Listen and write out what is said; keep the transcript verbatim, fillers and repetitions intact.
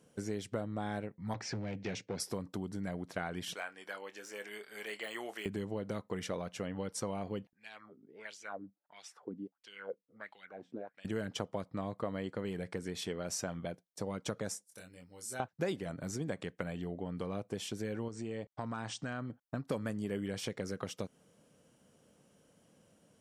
védekezésben már maximum egyes poszton tud neutrális lenni, de hogy azért ő, ő régen jó védő volt, de akkor is alacsony volt, szóval, hogy nem érzem azt, hogy itt megoldás lehetne egy olyan csapatnak, amelyik a védekezésével szenved. Szóval csak ezt tenném hozzá. De igen, ez mindenképpen egy jó gondolat, és azért Rozier, ha más nem, nem tudom mennyire üresek ezek a stat